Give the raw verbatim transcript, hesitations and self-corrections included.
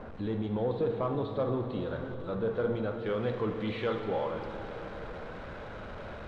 Le mimose fanno starnutire, la determinazione colpisce al cuore.